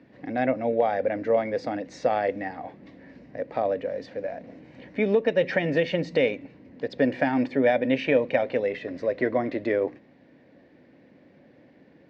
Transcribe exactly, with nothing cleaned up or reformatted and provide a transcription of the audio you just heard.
And I don't know why, but I'm drawing this on its side now. I apologize for that. If you look at the transition state that's been found through ab initio calculations, like you're going to do,